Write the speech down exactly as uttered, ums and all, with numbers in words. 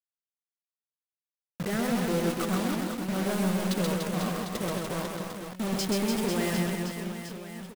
Dano obedo kom ma romo two two two two.